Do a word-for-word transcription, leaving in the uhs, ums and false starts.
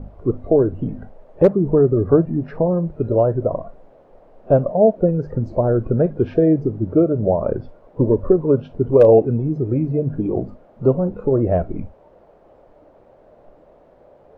with torrid heat. Everywhere their virtue charmed the delighted eye. And all things conspired to make the shades of the good and wise, who were privileged to dwell in these Elysian fields, delightfully happy.